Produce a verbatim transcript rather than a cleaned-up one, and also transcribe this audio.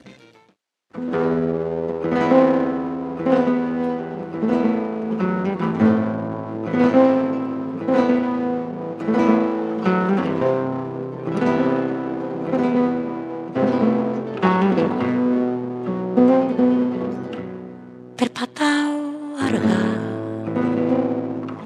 Terpatau harga